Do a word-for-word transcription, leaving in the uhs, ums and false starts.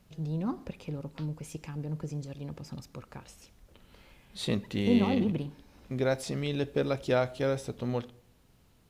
giardino, perché loro comunque si cambiano, così in giardino possono sporcarsi. Senti, e no ai libri. Grazie mille per la chiacchiera, è stato molto